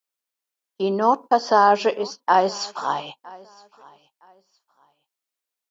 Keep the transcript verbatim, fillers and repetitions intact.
Die Nordpassage ist eisfrei.